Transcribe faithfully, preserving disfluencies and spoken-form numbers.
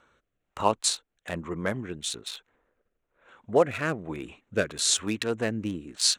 thoughts, and remembrances. What have we that is sweeter than these?